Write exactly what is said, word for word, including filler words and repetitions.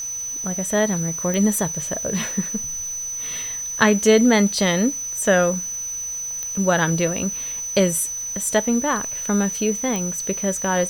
like I said, I'm recording this episode. I did mention, so what I'm doing is stepping back from a few things because God is